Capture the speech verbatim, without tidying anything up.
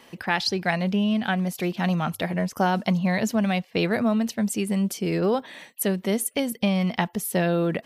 Crashly Grenadine on Mystery County Monster Hunters Club. And here is one of my favorite moments from season two. So this is in episode